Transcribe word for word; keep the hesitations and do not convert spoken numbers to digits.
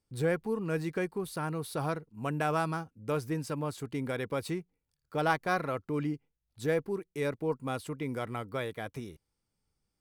जयपुर नजिकैको सानो सहर मन्डावामा दस दिनसम्म सुटिङ गरेपछि कलाकार र टोली जयपुर एयरपोर्टमा सुटिङ गर्न गएका थिए।